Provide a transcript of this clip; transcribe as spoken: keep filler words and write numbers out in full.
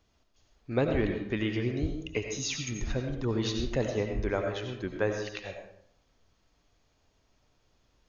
Manuel Pellegrini est issu d'une famille d'origine italienne de la région de Basilicata.